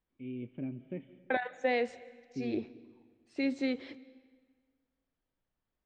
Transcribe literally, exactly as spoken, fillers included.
Eh, francés, Francés, sí. sí, sí, sí.